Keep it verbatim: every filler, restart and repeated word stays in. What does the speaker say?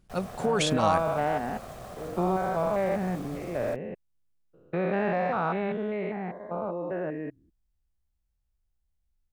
Of course not.